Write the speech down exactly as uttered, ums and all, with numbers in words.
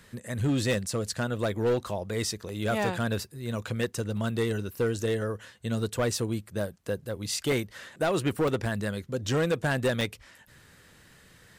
and who's in. So it's kind of like roll call, basically. You have yeah. to kind of, you know, commit to the Monday or the Thursday or, you know, the twice a week that, that, that we skate. That was before the pandemic. But during the pandemic,